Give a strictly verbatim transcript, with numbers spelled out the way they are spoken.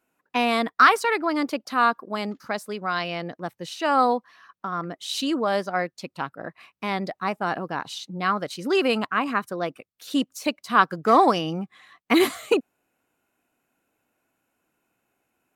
And I started going on TikTok when Presley Ryan left the show. Um, she was our TikToker. And I thought, oh gosh, now that she's leaving, I have to like keep TikTok going. And I